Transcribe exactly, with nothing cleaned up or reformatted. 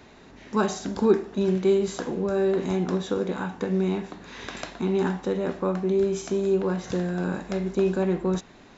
what's good in this world and also the aftermath, and then after that probably see what's the everything gonna go